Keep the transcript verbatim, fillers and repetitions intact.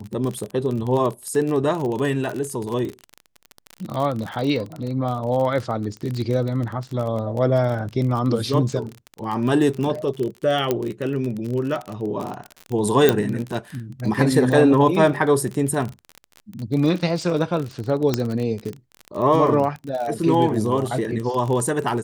مهتم بصحته، ان هو في سنه ده هو باين لا لسه صغير. اه ده حقيقة، ليه ما هو واقف على الستيج كده بيعمل حفلة ولا كأنه عنده عشرين بالظبط. سنة. وعمال يتنطط وبتاع ويكلم الجمهور، لا هو هو صغير يعني. انت ما حدش لكن يتخيل ان هو فاهم مونيه، حاجه و60 سنه. لكن مونيه تحس هو دخل في فجوة زمنية كده، اه مرة واحدة تحس ان هو ما كبر بيظهرش يعني، وعجز. هو هو ثابت على